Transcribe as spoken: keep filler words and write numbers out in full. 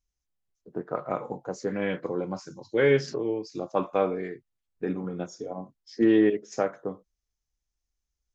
que te ca- ocasione problemas en los huesos, la falta de, de iluminación. Sí, exacto.